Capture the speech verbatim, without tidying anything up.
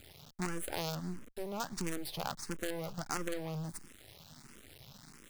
was, um, they're not jams tracks, but they're the other ones